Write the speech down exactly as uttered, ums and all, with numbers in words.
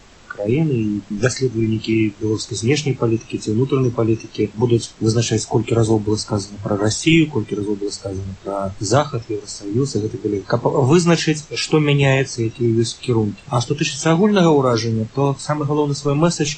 краіны і даследавальнікі беларускай знешняй палітыкі ці ўнутранай палітыкі будуць вызначаць, колькі разоў было сказано пра Расію, колькі разоў было сказано пра Захад, Еўрасаюз і гэтак далей. Каб вызначыць, што мяняецца, якія ёсць кірункі. А што тычыцца агульнага ўражання, то самы галоўны свой месседж